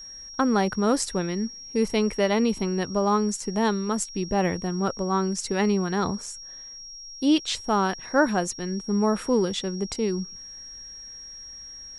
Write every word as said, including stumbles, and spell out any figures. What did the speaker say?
Unlike most women, who think that anything that belongs to them must be better than what belongs to anyone else, each thought her husband the more foolish of the two.